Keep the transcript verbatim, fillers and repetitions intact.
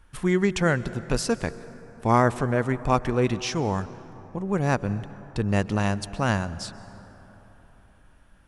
If we returned to the Pacific, far from every populated shore, what would happen to Ned Land's plans?